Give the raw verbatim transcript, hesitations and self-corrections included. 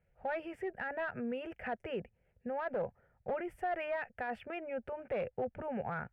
ᱦᱚᱭ ᱦᱤᱸᱥᱤᱫ ᱟᱱᱟᱜ ᱢᱤᱞ ᱠᱷᱟᱹᱛᱤᱨ ᱱᱚᱣᱟ ᱫᱚ ᱳᱲᱤᱥᱥᱟ ᱨᱮᱭᱟᱜ ᱠᱟᱥᱢᱤᱨ ᱧᱩᱛᱩᱢ ᱛᱮ ᱩᱯᱨᱩᱢᱚᱜᱼᱟ ᱾